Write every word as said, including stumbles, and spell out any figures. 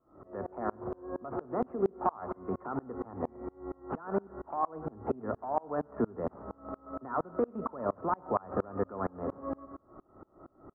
Their parents must eventually part and become independent. Johnny, Polly, and Peter all went through this. Now the baby quails likewise are undergoing this.